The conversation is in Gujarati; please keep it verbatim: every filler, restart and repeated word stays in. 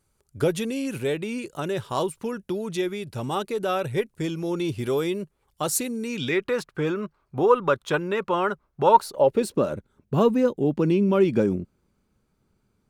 ગજની, રેડી અને હાઉસફુલ ટુ જેવી ધમાકેદાર હિટ ફિલ્મોની હિરોઈન, અસિનની લેટેસ્ટ ફિલ્મ, બોલ બચ્ચનને પણ બોક્સ ઓફિસ પર ભવ્ય ઓપનિંગ મળી ગયું.